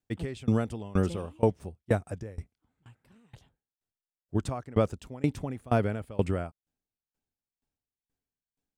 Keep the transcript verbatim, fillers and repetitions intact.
Vacation rental owners are hopeful. Yeah, a day. Oh, my God. We're talking about the twenty twenty-five N F L draft.